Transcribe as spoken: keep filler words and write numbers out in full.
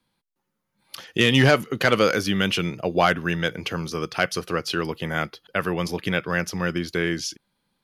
Yeah, and you have kind of, a, as you mentioned, a wide remit in terms of the types of threats you're looking at. Everyone's looking at ransomware these days.